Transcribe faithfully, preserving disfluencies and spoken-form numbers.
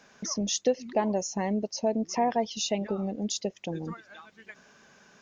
Zum Stift Gandersheim bezeugen zahlreiche Schenkungen und Stiftungen.